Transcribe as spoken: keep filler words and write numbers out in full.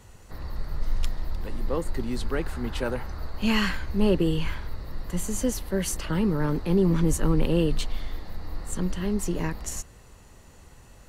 Bet you both could use a break from each other. Yeah, maybe. This is his first time around anyone his own age. Sometimes he acts